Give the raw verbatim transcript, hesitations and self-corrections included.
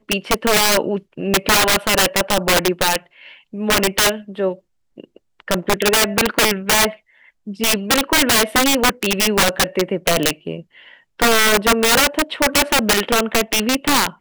पीछे थोड़ा निकला हुआ सा रहता था बॉडी पार्ट, मॉनिटर जो कंप्यूटर का, बिल्कुल वैस जी बिल्कुल वैसे ही वो टीवी हुआ करते थे पहले के। तो जो मेरा था छोटा सा बेल्ट्रॉन का टीवी था